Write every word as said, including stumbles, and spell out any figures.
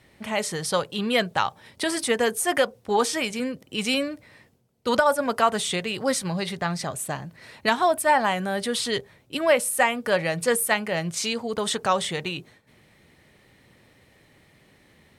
开始的时候一面倒，就是觉得这个博士已经已经读到这么高的学历，为什么会去当小三？然后再来呢，就是因为三个人，这三个人几乎都是高学历，